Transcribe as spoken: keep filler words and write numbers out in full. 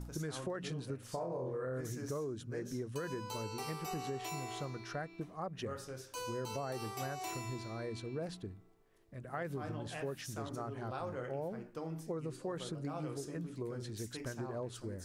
The misfortunes that follow wherever he goes may be averted by the interposition of some attractive object whereby the glance from his eye is arrested, and either the misfortune does not happen at all, or the force of the evil influence is expended elsewhere.